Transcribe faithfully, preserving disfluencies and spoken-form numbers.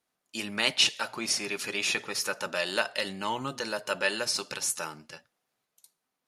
Il match a cui si riferisce questa tabella è il nono della tabella soprastante.